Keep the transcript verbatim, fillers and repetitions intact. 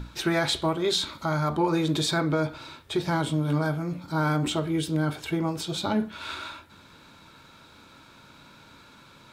three S bodies. Uh, I bought these in December two thousand eleven, um, so I've used them now for three months or so.